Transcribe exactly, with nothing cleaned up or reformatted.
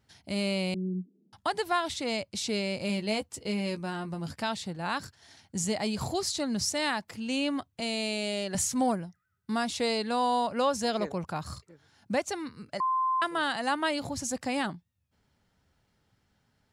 עוד דבר שהעלית במחקר שלך, זה הייחוס של נושא האקלים לשמאל, מה שלא עוזר לו כל כך. בעצם, למה הייחוס הזה קיים?